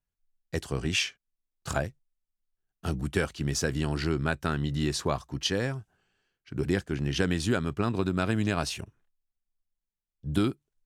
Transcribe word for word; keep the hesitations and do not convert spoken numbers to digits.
Être riche, très. Un goûteur qui met sa vie en jeu matin, midi et soir coûte cher. Je dois dire que je n'ai jamais eu à me plaindre de ma rémunération. deux.